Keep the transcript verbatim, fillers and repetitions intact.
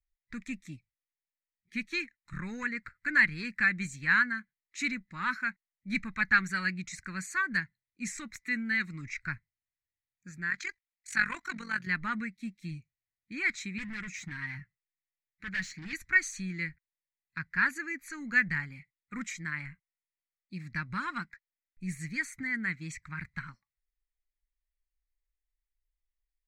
то кики. Кики – кролик, канарейка, обезьяна, черепаха, гиппопотам зоологического сада и собственная внучка. Значит, сорока была для бабы Кики и, очевидно, ручная. Подошли и спросили. Оказывается, угадали. Ручная. И вдобавок известная на весь квартал.